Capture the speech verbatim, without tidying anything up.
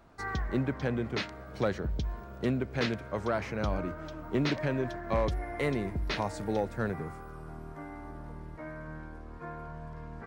independent of pleasure, independent of rationality, independent of any possible alternative.